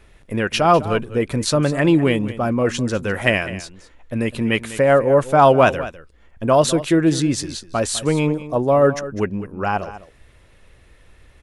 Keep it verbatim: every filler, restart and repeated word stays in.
In their childhood, they can summon any wind by motions of their hands, and they can make fair or foul weather, and also cure diseases by swinging a large wooden rattle.